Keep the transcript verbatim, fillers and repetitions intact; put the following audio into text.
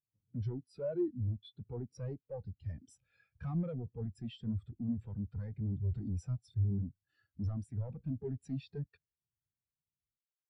Ein Schutz wäre laut der Polizei Bodycams. Kameras, die Polizisten auf der Uniform tragen und die den Einsatz filmen. Am Samstagabend haben Polizisten